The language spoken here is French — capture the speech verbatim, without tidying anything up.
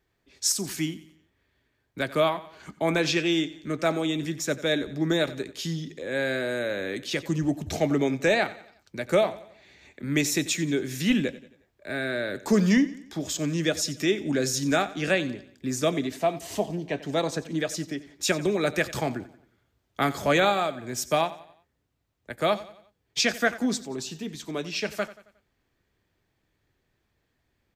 soufis. D'accord. En Algérie, notamment, il y a une ville qui s'appelle Boumerd qui, euh, qui a connu beaucoup de tremblements de terre. D'accord. Mais c'est une ville euh, connue pour son université où la zina y règne. Les hommes et les femmes forniquent à tout va dans cette université. Tiens donc, la terre tremble. Incroyable, n'est-ce pas? D'accord. Cher Ferkous, pour le citer, puisqu'on m'a dit Cher Ferkous.